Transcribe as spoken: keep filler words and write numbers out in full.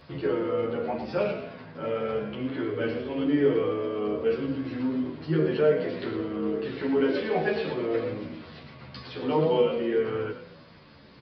d'apprentissage. Euh, donc euh, bah, je vais vous en donner, euh, bah, je, vais, je vais vous dire déjà quelques, quelques mots là-dessus, en fait, sur, sur l'ordre des... Euh,